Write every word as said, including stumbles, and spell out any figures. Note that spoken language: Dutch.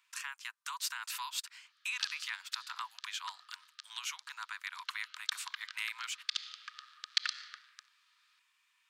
Gaatja, dat staat vast. Eerder dit jaar startte Aurubis al een onderzoek en daarbij werden ook werkplekken van werknemers